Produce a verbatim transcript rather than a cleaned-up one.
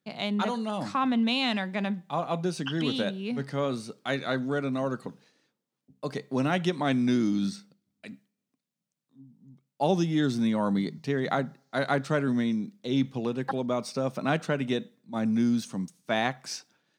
and I don't know. common man are going to I'll, I'll disagree be. with that because I, I read an article. Okay, when I get my news, I, all the years in the Army, Terry, I, I I try to remain apolitical about stuff, and I try to get my news from facts.